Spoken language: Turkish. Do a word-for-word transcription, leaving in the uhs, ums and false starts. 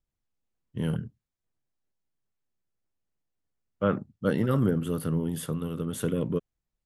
Yani ben ben inanmıyorum zaten o insanlara da mesela.